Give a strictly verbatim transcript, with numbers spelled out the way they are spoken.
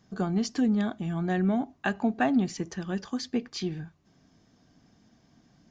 Les dialogues en estonien et en allemand accompagnent cette rétrospective.